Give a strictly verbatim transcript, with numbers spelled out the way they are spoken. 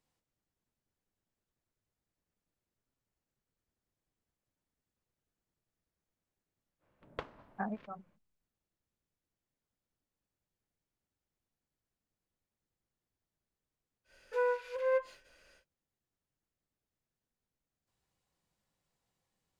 Ay, no.